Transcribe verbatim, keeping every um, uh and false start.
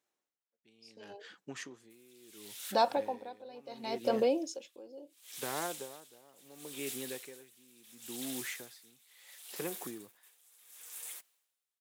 Um chuveiro. Dá para é, comprar pela internet também essas coisas? Dá, dá, dá. Uma mangueirinha daquelas de, de ducha, assim. Tranquilo.